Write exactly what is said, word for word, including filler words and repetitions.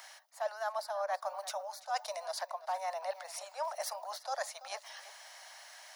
Saludamos ahora con mucho gusto a quienes nos acompañan en el Presidium. Es un gusto recibir